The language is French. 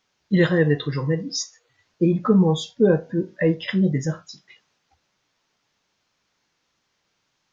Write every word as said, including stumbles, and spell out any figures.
Il rêve d'être journaliste et il commence peu à peu à écrire des articles.